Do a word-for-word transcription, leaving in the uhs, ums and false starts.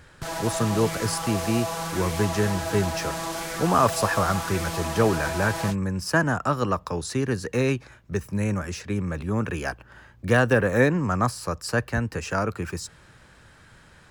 وصندوق اس تي في وفيجن فينتشر. وما أفصحوا عن قيمة الجولة، لكن من سنة أغلقوا سيريز A ب اثنين وعشرين مليون ريال. جاذر إن منصة سكن تشاركي في